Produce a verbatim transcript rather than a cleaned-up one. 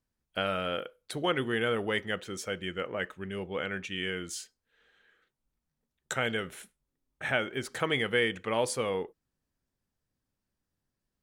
uh, to one degree or another, waking up to this idea that like renewable energy is kind of has is coming of age, but also